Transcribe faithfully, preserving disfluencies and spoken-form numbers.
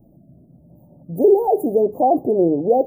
Juliet is a company where